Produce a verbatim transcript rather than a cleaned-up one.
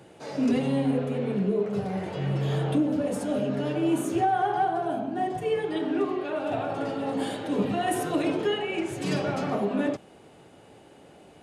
Me tienes loca, tus besos y caricias me tienes loca, tus besos y caricias me